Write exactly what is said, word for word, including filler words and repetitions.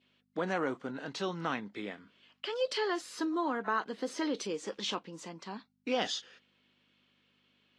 when they're open until nine p m. Can you tell us some more about the facilities at the shopping centre? Yes.